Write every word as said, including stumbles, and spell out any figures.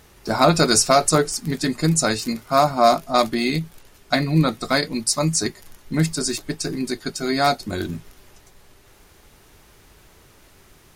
Der Halter des Fahrzeugs mit dem Kennzeichen H H A B hundertdreiundzwanzig möchte sich bitte im Sekretariat melden.